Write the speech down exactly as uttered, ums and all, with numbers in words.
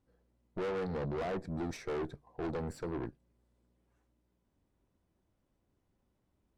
wearing a light blue shirt holding celery.